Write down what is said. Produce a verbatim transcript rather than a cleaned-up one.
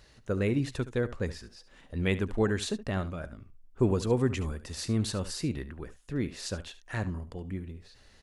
The ladies took their places and made the porter sit down by them, who was overjoyed to see himself seated with three such admirable beauties.